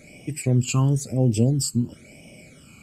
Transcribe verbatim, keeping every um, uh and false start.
From Charles L. Johnson.